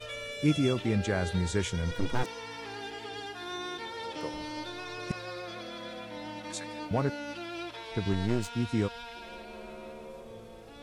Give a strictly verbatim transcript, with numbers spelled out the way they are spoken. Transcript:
Ethiopian jazz musician and composer. Wanted to use Ethiopia.